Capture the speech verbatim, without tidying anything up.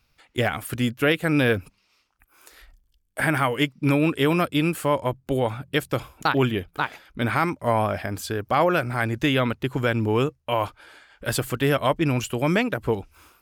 Ja, fordi Drake, han, øh, han har jo ikke nogen evner inden for at bore efter nej, olie. Nej. Men ham og hans bagland har en idé om, at det kunne være en måde at altså, få det her op i nogle store mængder på.